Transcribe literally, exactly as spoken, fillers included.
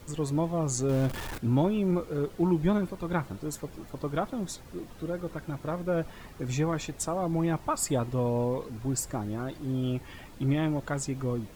rozmowa z moim ulubionym fotografem. To jest fotografem, z którego tak naprawdę wzięła się cała moja pasja do błyskania i, i miałem okazję go